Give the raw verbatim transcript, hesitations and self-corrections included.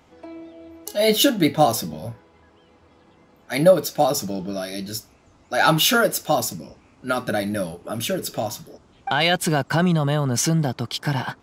It should be possible. I know it's possible, but like I just like I'm sure it's possible. Not that I know. I'm sure it's possible. あやつが神の目を盗んだ時から